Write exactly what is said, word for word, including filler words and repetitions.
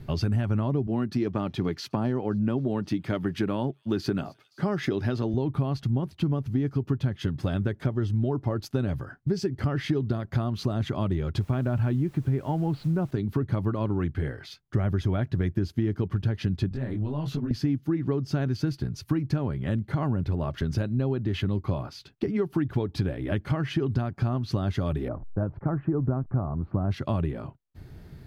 And have an auto warranty about to expire or no warranty coverage at all? Listen up. CarShield has a low-cost month-to-month vehicle protection plan that covers more parts than ever. Visit carshield.com slash audio to find out how you can pay almost nothing for covered auto repairs. Drivers who activate this vehicle protection today will also receive free roadside assistance, free towing, and car rental options at no additional cost. Get your free quote today at carshield.com slash audio. That's carshield.com slash audio.